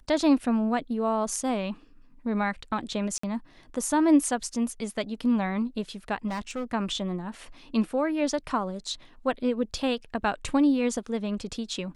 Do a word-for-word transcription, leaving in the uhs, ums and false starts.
Judging from what you all say, remarked Aunt Jamesina, the sum and substance is that you can learn, if you've got natural gumption enough, in four years at college, what it would take about twenty years of living to teach you.